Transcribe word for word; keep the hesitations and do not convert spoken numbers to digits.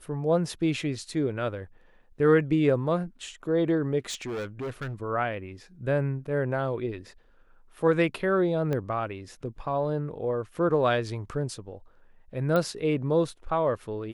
from one species to another, there would be a much greater mixture of different varieties than there now is, for they carry on their bodies the pollen or fertilizing principle, and thus aid most powerfully